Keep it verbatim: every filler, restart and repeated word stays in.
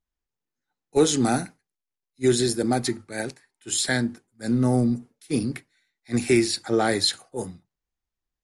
Ozma uses the magic belt to send the Gnome King and his allies home.